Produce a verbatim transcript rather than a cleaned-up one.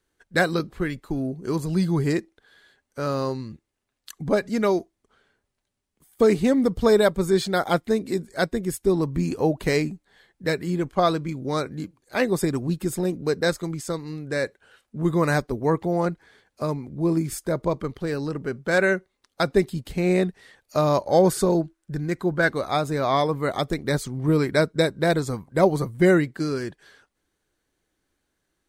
That looked pretty cool. It was a legal hit. Um, but, you know, for him to play that position, I, I think it. I think it's still a be okay. That either probably be one. I ain't gonna say the weakest link, but that's gonna be something that we're gonna have to work on. Um, will he step up and play a little bit better? I think he can. Uh, also, the nickelback with Isaiah Oliver. I think that's really that that that is a that was a very good